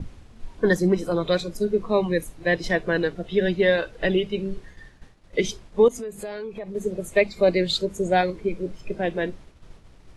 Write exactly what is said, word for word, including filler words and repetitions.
Und deswegen bin ich jetzt auch nach Deutschland zurückgekommen. Jetzt werde ich halt meine Papiere hier erledigen. Ich muss mir sagen, ich habe ein bisschen Respekt vor dem Schritt zu sagen, okay, gut, ich gebe halt mein